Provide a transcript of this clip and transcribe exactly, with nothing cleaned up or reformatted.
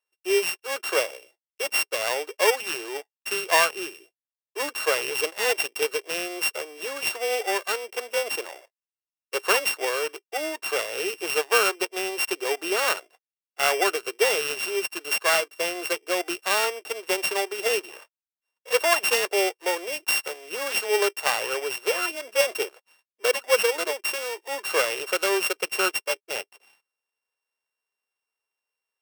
is outre. It's spelled O U T R E. Outre is an adjective that means unusual or unconventional. The French word outre is a verb that means to go beyond. Our word of the day is used to describe things that go beyond conventional behavior. For example, Monique's unusual attire was very inventive, but it was a little too outre for those at the church picnic.